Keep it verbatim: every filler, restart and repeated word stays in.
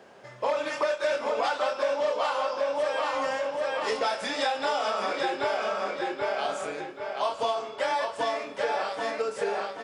ó ní Pétérù wá lọ́dọ̀ owó wá ọdọ̀ owó wá ìgbà tí yẹn náà yẹn náà yẹn náà ọ̀fọ̀ nkẹ́ ọ̀fọ̀ nkẹ́ àfi ló ṣe.